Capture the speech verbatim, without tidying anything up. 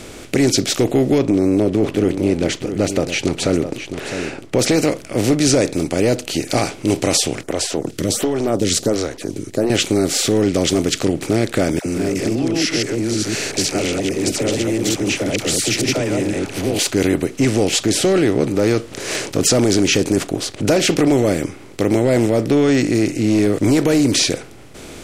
В принципе, сколько угодно, но двух-трех дней достаточно абсолютно. После этого в обязательном порядке... А, ну про соль, про соль. Про соль надо же сказать. Конечно, соль должна быть крупная, каменная. И лучше из волжской рыбы и волжской соли вот дает тот самый замечательный вкус. Дальше промываем. Промываем водой и, и не боимся